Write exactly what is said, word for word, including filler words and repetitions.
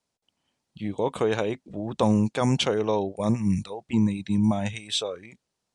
如果佢喺古洞金翠路搵唔到便利店買汽水